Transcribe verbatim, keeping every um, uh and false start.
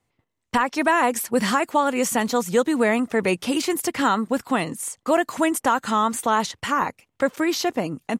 Pack your bags with high-quality essentials you'll be wearing for vacations to come with Quince. Go to quince.com slash pack for free shipping and